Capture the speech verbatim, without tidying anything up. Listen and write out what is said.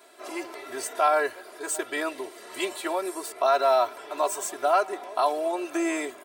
de estar recebendo vinte ônibus para a nossa cidade, aonde